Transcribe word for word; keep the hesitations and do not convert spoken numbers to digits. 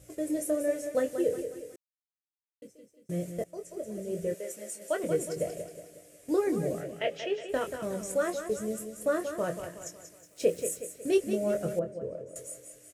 for business owners like you that ultimately made their business what it is today. Learn more at chase.com slash business slash podcast. Chase, make more of what's yours.